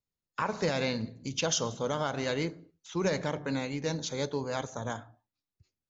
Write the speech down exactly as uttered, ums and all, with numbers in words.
Artearen itsaso zoragarriari zure ekarpena egiten saiatu behar zara.